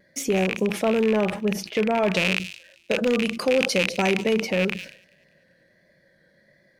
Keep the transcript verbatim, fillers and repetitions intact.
Lucio will fall in love with Gerardo, but will be courted by Beto.